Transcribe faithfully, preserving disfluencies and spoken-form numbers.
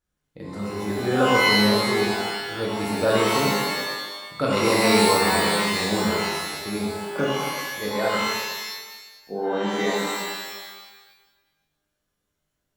Entonces, si yo tuviera la oportunidad de rectificar eso, cambiaría el médico de uno, sí, desde antes. O entiendo.